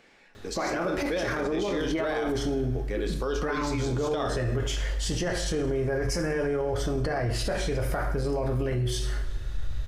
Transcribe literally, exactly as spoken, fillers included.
The right, now the picture has a lot of yellows and will get his first browns and golds in, which suggests to me that it's an early autumn day, especially the fact there's a lot of leaves.